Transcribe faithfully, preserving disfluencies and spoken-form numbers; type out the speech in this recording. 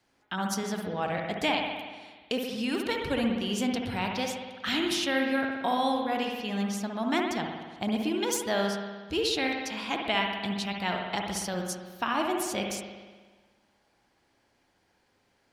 ounces of water a day. If you've been putting these into practice, I'm sure you're already feeling some momentum. And if you missed those, be sure to head back and check out episodes five and six